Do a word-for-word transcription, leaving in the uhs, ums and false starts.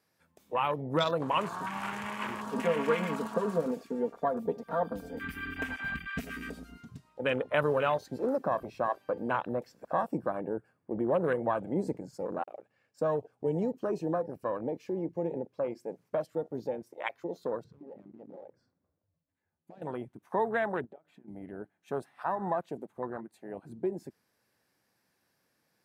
Loud growling monsters. If your ratings of program material quite a bit to compensate. And then everyone else who's in the coffee shop but not next to the coffee grinder would be wondering why the music is so loud. So when you place your microphone, make sure you put it in a place that best represents the actual source of your ambient noise. Finally, the program reduction meter shows how much of the program material has been